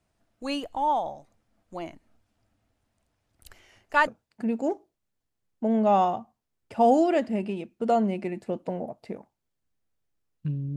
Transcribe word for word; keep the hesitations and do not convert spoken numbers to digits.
We all win. God 그리고 뭔가 겨울에 되게 예쁘다는 얘기를 들었던 것 같아요. 음.